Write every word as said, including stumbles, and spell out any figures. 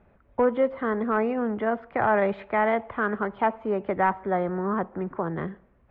اوج تنهایی اونجاست که آرایشگرت تنها کسیه که دست لای موهات میکنه.